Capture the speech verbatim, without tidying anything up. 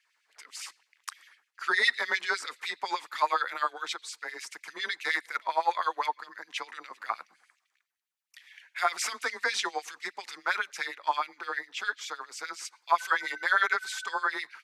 objectives. Create images of people of color in our worship space to communicate that all are welcome and children of God. Have something visual for people to meditate on during church services, offering a narrative, story,